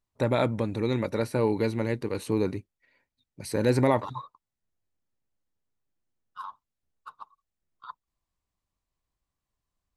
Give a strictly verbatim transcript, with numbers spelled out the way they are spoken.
ده بقى ببنطلون المدرسة وجزمة اللي هي بتبقى السودا دي، بس لازم ألعب.